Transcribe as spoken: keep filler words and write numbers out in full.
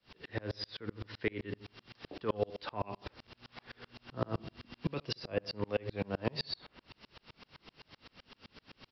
it has sort of a faded, dull top, um, but the sides and legs are nice.